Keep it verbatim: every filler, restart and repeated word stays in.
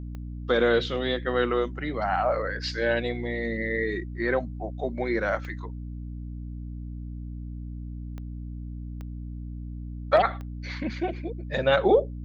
pero eso había que verlo en privado. Ese anime era un poco muy gráfico. Ah, en a, uh.